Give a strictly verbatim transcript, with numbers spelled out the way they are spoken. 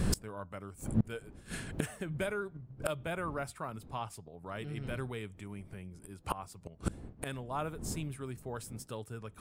there are better, th the, better, a better restaurant is possible, right? Mm-hmm. A better way of doing things is possible, and a lot of it seems really forced and stilted. Like